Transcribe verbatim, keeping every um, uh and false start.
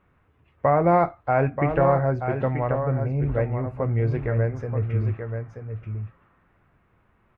Pala Alpita has become one of the main venues for music events in Italy.